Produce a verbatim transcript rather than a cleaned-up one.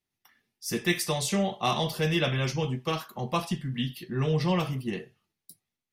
Cette extension a entraîné l'aménagement du parc en partie public longeant la rivière.